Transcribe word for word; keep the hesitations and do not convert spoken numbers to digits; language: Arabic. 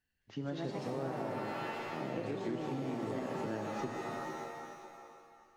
في مشهد اللي هو جابوا فيه آه، ست